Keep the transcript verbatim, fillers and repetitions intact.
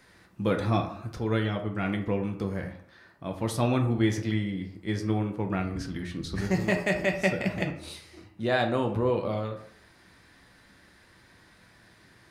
But हाँ, थोड़ा यहाँ पे ब्रांडिंग प्रॉब्लम तो है for someone who basically is known for branding solutions. So yeah, no, bro. Uh,